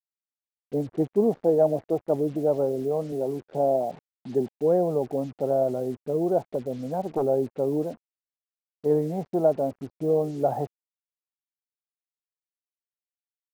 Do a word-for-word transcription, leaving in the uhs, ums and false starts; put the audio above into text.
En Jesús digamos, toda esta política de rebelión y la lucha del pueblo contra la dictadura hasta terminar con la dictadura, el inicio de la transición, las